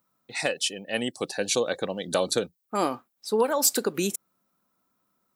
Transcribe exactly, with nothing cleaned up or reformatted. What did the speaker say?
hedge in any potential economic downturn. Huh. So what else took a beat?